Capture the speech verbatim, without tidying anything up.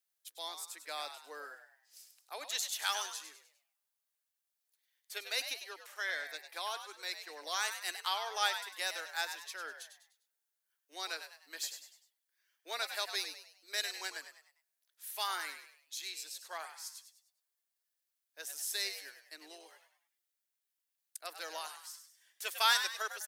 response to God's word, I would just challenge you to make it your prayer that God would make your life and our life together as a church one of mission, one of helping men and women find Jesus Christ as the Savior and Lord of their lives, to find the purpose